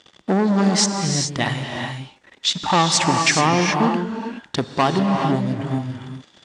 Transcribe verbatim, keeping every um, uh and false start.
Almost in a day, she passed from childhood to budding womanhood.